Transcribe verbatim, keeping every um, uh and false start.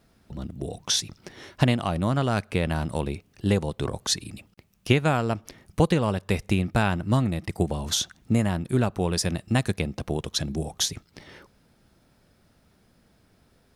vuoksi. Hänen ainoana lääkkeenään oli levotyroksiini. Keväällä potilaalle tehtiin pään magneettikuvaus nenän yläpuolisen näkökenttäpuutoksen vuoksi.